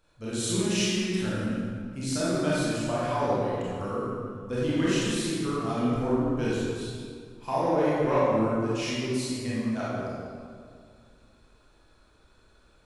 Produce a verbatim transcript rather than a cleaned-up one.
But as soon as she returned, he sent a message by Holloway to her that he wished to see her on important business. Holloway brought word that she would see him at once.